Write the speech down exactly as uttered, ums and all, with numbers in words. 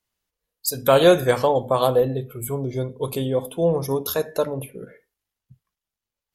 Cette période verra en parallèle l'éclosion de jeunes hockeyeurs tourangeaux très talentueux.